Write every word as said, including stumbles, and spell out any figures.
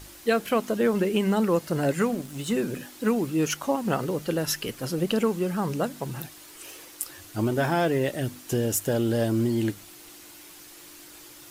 Jag pratade ju om det innan låten här, rovdjur. Rovdjurskameran låter läskigt. Alltså vilka rovdjur handlar det om här? Ja, men det här är ett ställe en mil